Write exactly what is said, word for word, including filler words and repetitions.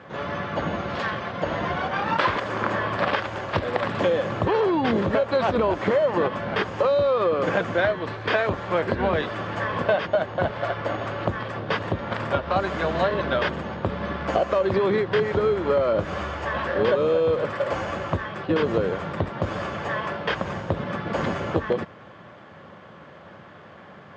Ooh, got that shit on camera. Uh, that, that was that was fucking sweet. I thought he was gonna land though. I thought he was gonna hit me too. Uh, uh, kill him there.